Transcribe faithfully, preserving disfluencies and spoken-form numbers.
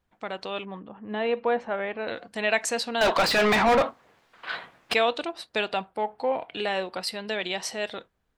para todo el mundo. Nadie puede saber, tener acceso a una educación mejor que otros, pero tampoco la educación debería ser